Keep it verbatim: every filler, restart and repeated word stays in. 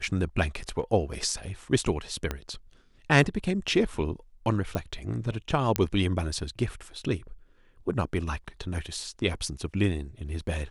the blankets were always safe, restored his spirits, and he became cheerful on reflecting that a child with William Bannister's gift for sleep would not be likely to notice the absence of linen in his bed.